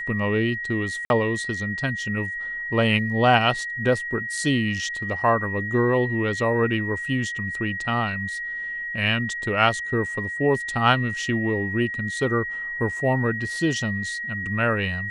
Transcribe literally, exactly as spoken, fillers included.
openly to his fellows his intention of laying last desperate siege to the heart of a girl who has already refused him three times, and to ask her for the fourth time if she will reconsider her former decisions and marry him.